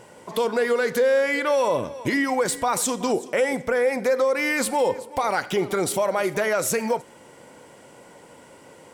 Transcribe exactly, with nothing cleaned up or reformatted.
Torneio Leiteiro e o espaço do empreendedorismo para quem transforma ideias em